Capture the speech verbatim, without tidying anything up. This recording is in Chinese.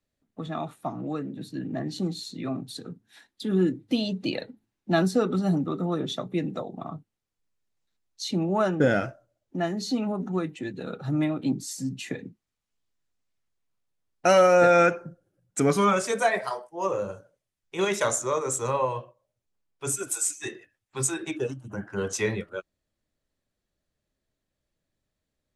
我想要访问就是男性使用者，就是第一点，男厕不是很多都会有小便斗吗？请问，对啊，男性会不会觉得很没有隐私权？呃，怎么说呢？现在好多了，因为小时候的时候，不是只是不是一个一个的隔间，有没有？